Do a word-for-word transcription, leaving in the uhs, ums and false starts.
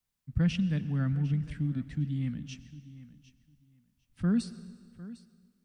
Impression that we are moving through the two D image. First,